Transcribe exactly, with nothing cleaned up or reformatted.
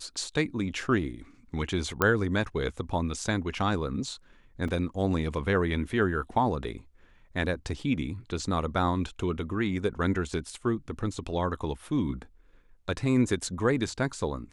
its stately tree, which is rarely met with upon the Sandwich Islands, and then only of a very inferior quality, and at Tahiti does not abound to a degree that renders its fruit the principal article of food, attains its greatest excellence